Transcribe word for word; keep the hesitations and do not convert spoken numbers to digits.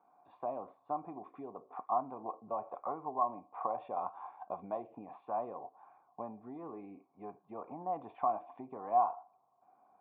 sales. Some people feel the under like the overwhelming pressure of making a sale, when really you're you're in there just trying to figure out